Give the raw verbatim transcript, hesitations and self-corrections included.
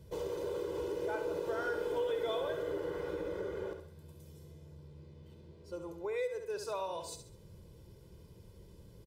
Got the burn fully going. So the way that this all